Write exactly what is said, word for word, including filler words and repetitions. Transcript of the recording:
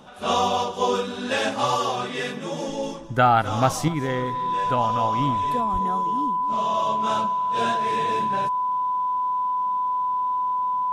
در مسیر دانایی دانایی